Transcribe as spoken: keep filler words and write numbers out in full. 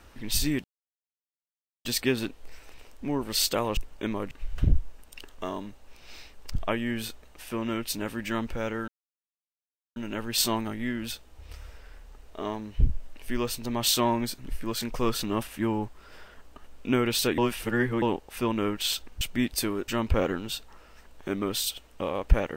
You can see it just gives it more of a stylish image. Um, I use fill notes in every drum pattern and every song I use. Um, if you listen to my songs, if you listen close enough, you'll notice that you'll have very little fill notes, beat to it, drum patterns, and most uh, patterns.